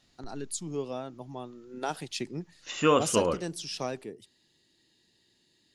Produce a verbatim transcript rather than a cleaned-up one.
an alle Zuhörer nochmal eine Nachricht schicken. Sure, Was sagt ihr denn zu Schalke? Ich